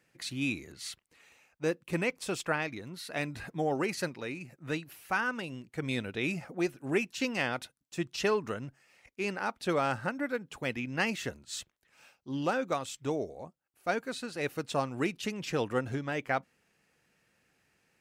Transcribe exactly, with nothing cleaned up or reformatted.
six years that connects Australians and, more recently, the farming community with reaching out to children in up to one hundred twenty nations. Logos Door focuses efforts on reaching children who make up